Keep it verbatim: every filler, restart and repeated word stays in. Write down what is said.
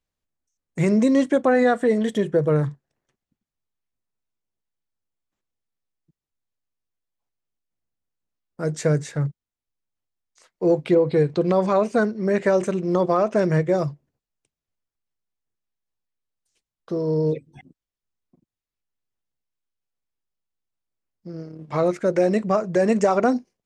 Hindi newspaper है या फिर इंग्लिश न्यूज़पेपर है? अच्छा अच्छा। ओके ओके, तो नवभारत टाइम, मेरे ख्याल से नवभारत टाइम है क्या? तो हम्म, भारत का दैनिक भा, दैनिक जागरण।